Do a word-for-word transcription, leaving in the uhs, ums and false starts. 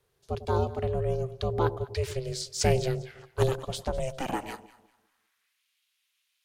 portado por el oleoducto Baku-Tiflis-Ceyhan a la costa mediterránea.